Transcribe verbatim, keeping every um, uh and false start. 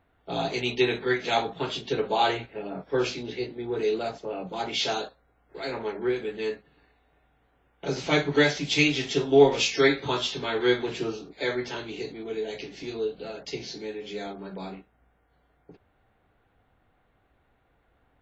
Uh, and he did a great job of punching to the body. Uh, first, he was hitting me with a left uh, body shot right on my rib, and then as the fight progressed, he changed it to more of a straight punch to my rib, which was every time he hit me with it, I can feel it uh, take some energy out of my body.